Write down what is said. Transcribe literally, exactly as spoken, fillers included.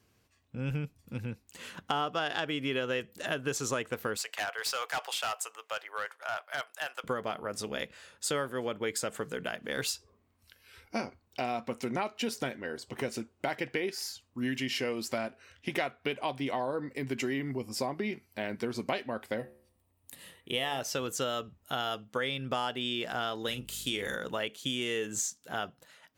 Mm-hmm, mm-hmm. Uh, but I mean, you know, they uh, this is like the first encounter, so a couple shots and the buddy road uh, and the robot runs away. So everyone wakes up from their nightmares. Oh, uh, but they're not just nightmares, because back at base, Ryuji shows that he got bit on the arm in the dream with a zombie, and there's a bite mark there. Yeah, so it's a, a brain body uh, link here. Like he is. Uh,